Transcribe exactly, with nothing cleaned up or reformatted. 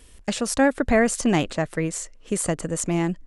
"I shall start for Paris tonight, Jeffries," he said to this man.